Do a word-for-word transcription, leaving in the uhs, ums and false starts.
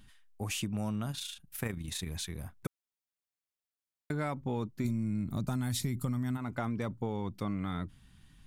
ο χειμώνας φεύγει σιγά σιγά. Από την, όταν άρχισε η οικονομία να ανακάμπτει από τον